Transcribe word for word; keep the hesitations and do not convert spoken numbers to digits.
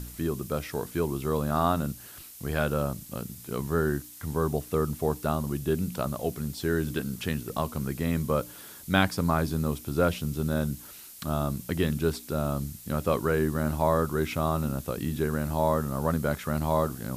field, the best short field was early on, and we had a, a, a very convertible third and fourth down that we didn't on the opening series. It didn't change the outcome of the game, but maximizing those possessions. And then, um, again, just, um, you know, I thought Ray ran hard, Rayshawn, and I thought E J ran hard, and our running backs ran hard. You know,